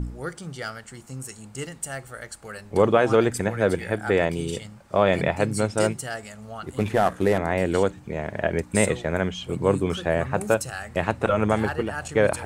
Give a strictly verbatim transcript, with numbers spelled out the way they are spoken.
working geometry, things that you didn't tag for export and برضه عايز اقول لك ان احنا بنحب يعني اه يعني احب مثلا يكون في عقليه معايا اللي هو يعني نتناقش. يعني انا مش برضه مش حتى يعني حتى لو انا بعمل كل حاجه